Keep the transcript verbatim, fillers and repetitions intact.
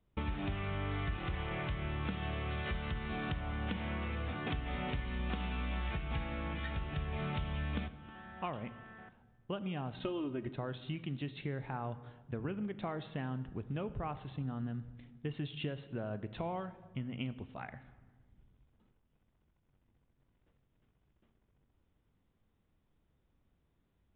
All right, let me uh, solo the guitars so you can just hear how the rhythm guitars sound with no processing on them. This is just the guitar and the amplifier.